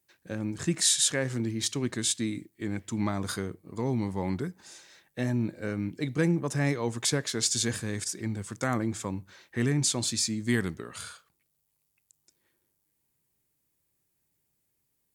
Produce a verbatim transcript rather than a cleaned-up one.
Een Grieks schrijvende historicus die in het toenmalige Rome woonde. En um, ik breng wat hij over Xerxes te zeggen heeft in de vertaling van Helene Sansisi Weerdenburg.